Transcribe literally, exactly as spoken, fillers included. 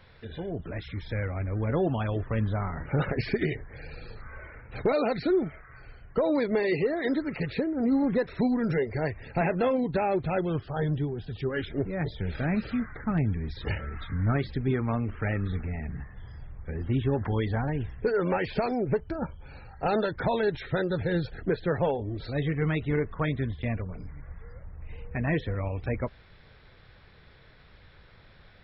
Oh, bless you, sir, I know where all my old friends are. I see. Well, Hudson, go with May here into the kitchen and you will get food and drink. I, I have no doubt I will find you a situation. Yes, sir, thank you kindly, sir. It's nice to be among friends again. Are these your boys, Ali? Uh, my son, Victor, and a college friend of his, Mister Holmes. Pleasure to make your acquaintance, gentlemen. And now, sir, I'll take up...